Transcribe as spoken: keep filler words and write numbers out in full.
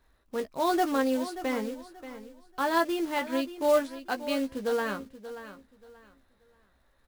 When all the money was spent, Aladdin had recourse again to the lamp.